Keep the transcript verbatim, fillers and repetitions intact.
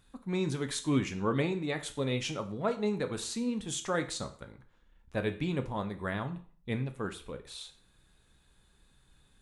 Means of exclusion remained the explanation of lightning that was seen to strike something that had been upon the ground in the first place.